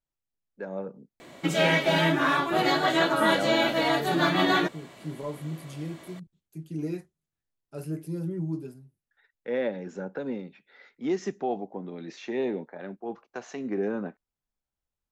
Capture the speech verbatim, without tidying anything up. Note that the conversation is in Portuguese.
Ela... que envolve muito dinheiro, tem, tem que ler as letrinhas miúdas, né? É, exatamente. E esse povo, quando eles chegam, cara, é um povo que tá sem grana.